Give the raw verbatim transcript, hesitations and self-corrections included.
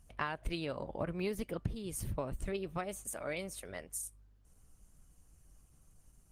a trio or musical piece for three voices or instruments.